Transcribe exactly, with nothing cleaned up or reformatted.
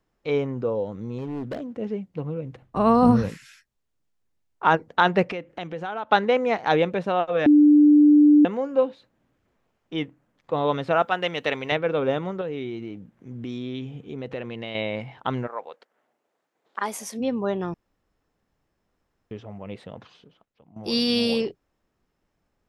En dos mil veinte, sí, dos mil veinte. Oh, dos mil veinte. An- antes que empezara la pandemia, había empezado a ver de mundos y cuando comenzó la pandemia terminé de ver Doble de Mundos y, y vi y me terminé I'm No Robot. ah, esos son bien buenos. Sí, son buenísimos, pues, son son muy, muy Y